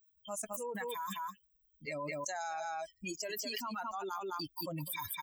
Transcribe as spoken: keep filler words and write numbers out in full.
รอสักครู่นะคะเดี๋ยวจะมีเจ้าหน้าที่เข้ามาต้อนรับอีกคนค่ะ